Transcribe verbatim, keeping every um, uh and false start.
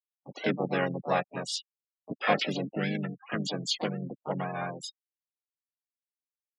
a table there in the blackness, with patches of green and crimson swimming before my eyes.